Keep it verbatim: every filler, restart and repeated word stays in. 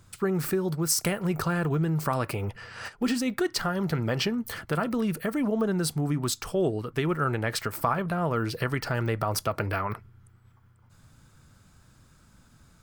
spring filled with scantily clad women frolicking, which is a good time to mention that I believe every woman in this movie was told that they would earn an extra five dollars every time they bounced up and down.